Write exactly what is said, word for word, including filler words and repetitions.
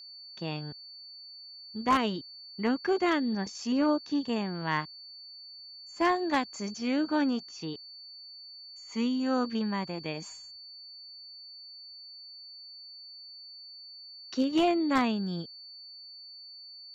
券。だいろくだんの使用期限はさんがつじゅうごにち水曜日までです。期限内に